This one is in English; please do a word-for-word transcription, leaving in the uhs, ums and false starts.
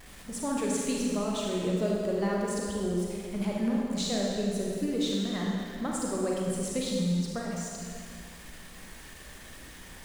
The Swanderer's feat of archery evoked the loudest applause, and had not the sheriff been so foolish a man, must have awakened suspicion in his breast.